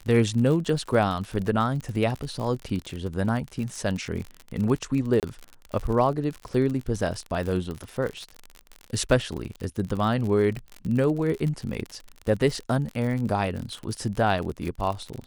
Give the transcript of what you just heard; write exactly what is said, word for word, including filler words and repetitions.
There is no just ground for denying to the apostolic teachers of the nineteenth century in which we live a prerogative clearly possessed by those of the first, especially as the divine word nowhere intimates that this unerring guidance was to die with the apostles.